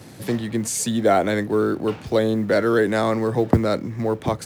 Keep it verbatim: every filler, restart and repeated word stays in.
I think you can see that, and I think we're we're playing better right now, and we're hoping that more pucks